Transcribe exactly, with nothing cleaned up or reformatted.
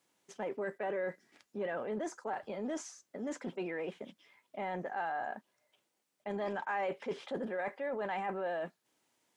might work better, you know, in this class, in this in this configuration, and uh, and then I pitch to the director when I have a